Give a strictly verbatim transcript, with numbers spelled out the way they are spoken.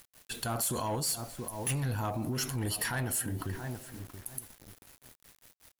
dazu aus, Engel haben ursprünglich keine Flügel.